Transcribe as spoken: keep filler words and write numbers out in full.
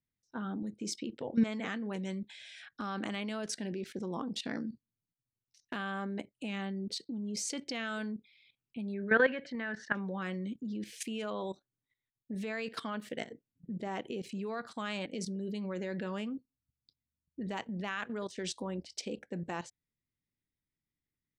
um, with these people, men and women. Um, and I know it's going to be for the long term. Um, and when you sit down and you really get to know someone, you feel very confident that if your client is moving where they're going, that that realtor is going to take the best